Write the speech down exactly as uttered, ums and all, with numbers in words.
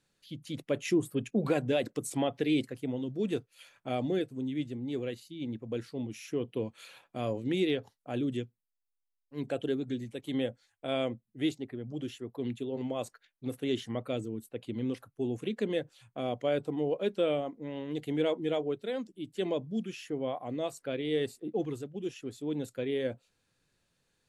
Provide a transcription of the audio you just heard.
ощутить, почувствовать, угадать, подсмотреть, каким оно будет. Мы этого не видим ни в России, ни по большому счету в мире, а люди, которые выглядят такими э, вестниками будущего, какой-нибудь Илон Маск, в настоящем оказываются такими немножко полуфриками. Э, поэтому это э, некий миров, мировой тренд, и тема будущего, она скорее, образы будущего сегодня скорее